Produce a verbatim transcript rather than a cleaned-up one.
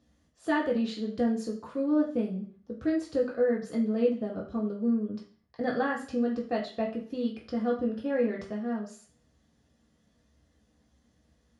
Sad that he should have done so cruel a thing, the Prince took herbs and laid them upon the wound, and at last he went to fetch Bécafigue to help him carry her to the house.